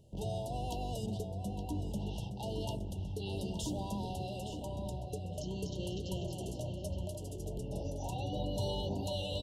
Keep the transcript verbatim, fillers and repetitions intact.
D J